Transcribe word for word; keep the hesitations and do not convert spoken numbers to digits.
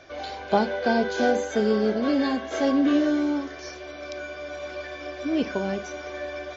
Пока часы двенадцать бьют. Ну и хватит.